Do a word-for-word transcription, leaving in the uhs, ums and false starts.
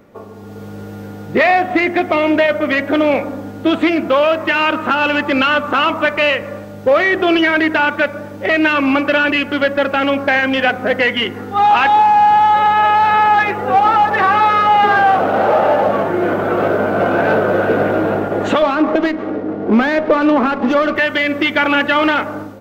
जे सिख कौम दे भविख नूं तुसीं दो चार साल विच ना साਂਭ सके, कोई दुनिया की ताकत इन्हां मंदिरां दी पवित्रता नूं कायम नहीं रख सकेगी। सो अंत विच मैं तुहानूं हथ जोड़ के बेनती करना चाहुंदा,